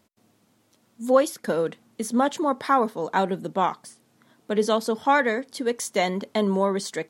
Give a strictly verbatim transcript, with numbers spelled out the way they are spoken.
Voice code is much more powerful out of the box, but is also harder to extend and more restrictive.